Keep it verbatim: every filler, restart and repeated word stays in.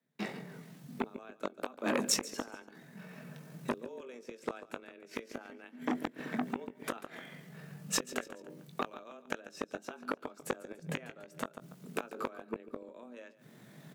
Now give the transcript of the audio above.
Mä laitan paperit sisään ja luulin siis laittaneeni sisään ne, mutta sitten kun aloin oottelemaan sitä sähköpostia niistä tiedoista, pääsykoeen niin ohjeista,